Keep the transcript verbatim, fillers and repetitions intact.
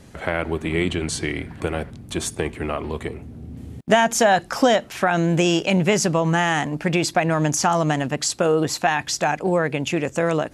had with the agency, then I just think you're not looking. That's a clip from The Invisible Man, produced by Norman Solomon of Expose Facts dot org and Judith Ehrlich.